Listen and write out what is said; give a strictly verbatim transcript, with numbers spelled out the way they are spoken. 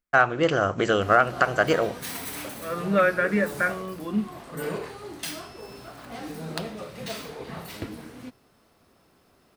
Ta mới biết là bây giờ nó đang tăng giá điện không? Ờ, đúng rồi, giá điện tăng bốn.